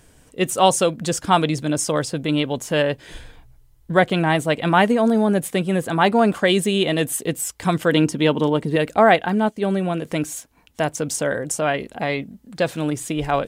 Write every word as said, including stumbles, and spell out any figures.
It's also just comedy's been a source of being able to recognize, like, am I the only one that's thinking this? Am I going crazy? And it's it's comforting to be able to look and be like, all right, I'm not the only one that thinks that's absurd. So I, I definitely see how it